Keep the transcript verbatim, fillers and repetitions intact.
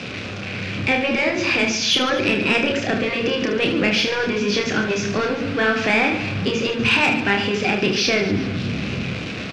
Evidence has shown an addict's ability to make rational decisions on his own welfare is impaired by his addiction.